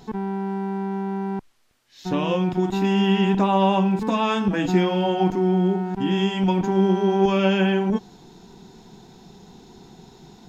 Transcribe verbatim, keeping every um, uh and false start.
圣徒祈祷赞美救主，以蒙主恩。